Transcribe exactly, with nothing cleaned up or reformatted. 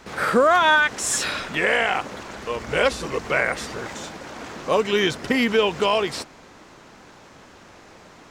Crocs! Yeah, a mess of the bastards. Ugly as Peeville gaudy.